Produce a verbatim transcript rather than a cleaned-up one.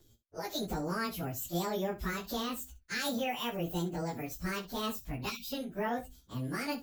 Looking to launch or scale your podcast? I Hear Everything delivers podcast production, growth, and monetization